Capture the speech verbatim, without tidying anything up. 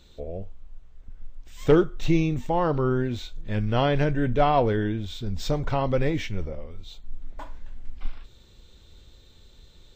thirteen farmers and nine hundred dollars and some combination of those.